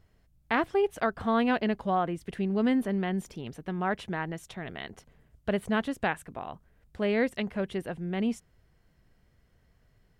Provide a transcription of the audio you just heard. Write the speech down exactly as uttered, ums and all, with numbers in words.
Athletes are calling out inequalities between women's and men's teams at the March Madness tournament. But it's not just basketball. Players and coaches of many